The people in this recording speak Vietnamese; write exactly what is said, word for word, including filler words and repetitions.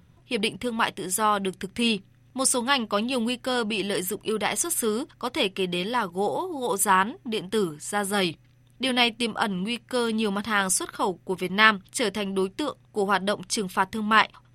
Hiệp định Thương mại Tự do được thực thi. Một số ngành có nhiều nguy cơ bị lợi dụng ưu đãi xuất xứ có thể kể đến là gỗ, gỗ dán, điện tử, da giày. Điều này tiềm ẩn nguy cơ nhiều mặt hàng xuất khẩu của Việt Nam trở thành đối tượng của hoạt động trừng phạt thương mại